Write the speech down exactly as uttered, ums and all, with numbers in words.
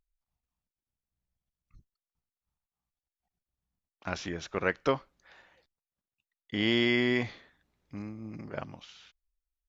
Así es, correcto. Y mm, veamos.